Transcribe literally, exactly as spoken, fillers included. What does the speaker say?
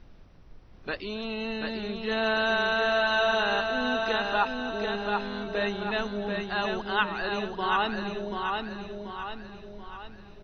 فإن جاءوك فاحكم بينهم أو أعرض عنهم